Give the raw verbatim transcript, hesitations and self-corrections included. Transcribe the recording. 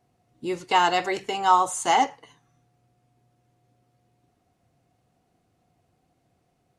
You've got everything all set?